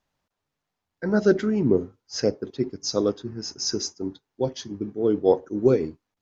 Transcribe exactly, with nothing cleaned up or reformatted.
"Another dreamer," said the ticket seller to his assistant, watching the boy walk away.